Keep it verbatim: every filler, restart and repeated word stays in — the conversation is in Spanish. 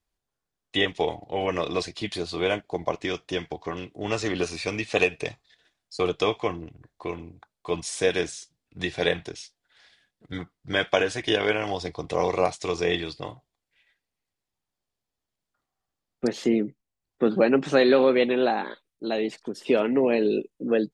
tiempo, o bueno, los egipcios hubieran compartido tiempo con una civilización diferente, sobre todo con, con, con seres diferentes, m- me parece que ya hubiéramos encontrado rastros de ellos, ¿no? Pues sí, pues bueno, pues ahí luego viene la, la discusión o el, o el